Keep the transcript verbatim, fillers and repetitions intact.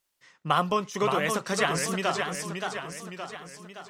만 번 죽어도 애석하지 않습니다.